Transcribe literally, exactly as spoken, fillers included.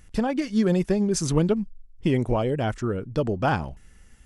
"Can I get you anything, Missus Wyndham?" he inquired after a double bow.